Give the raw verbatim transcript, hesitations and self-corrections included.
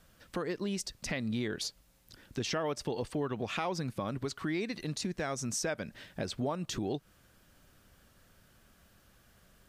for at least ten years. The Charlottesville Affordable Housing Fund was created in two thousand seven as one tool